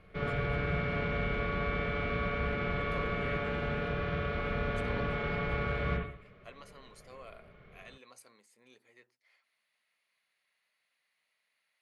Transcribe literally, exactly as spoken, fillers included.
هل مثلًا مستوى أقل مثلًا من السنين اللي فاتت؟